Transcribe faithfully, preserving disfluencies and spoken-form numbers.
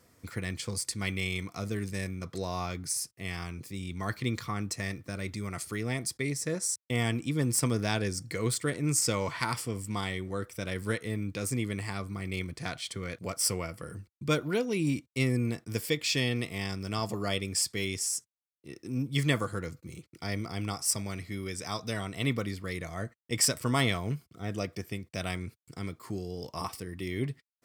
credentials to my name other than the blogs and the marketing content that I do on a freelance basis. And even some of that is ghostwritten. So half of my work that I've written doesn't even have my name attached to it whatsoever. But really, in the fiction and the novel writing space, you've never heard of me. I'm I'm not someone who is out there on anybody's radar except for my own. I'd like to think that I'm I'm a cool author dude.